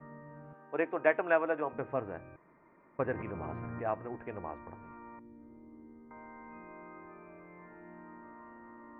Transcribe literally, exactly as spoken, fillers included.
और एक तो डेटम लेवल है जो हम पे फर्ज है, फजर की नमाज है कि आपने उठ के नमाज पढ़नी है।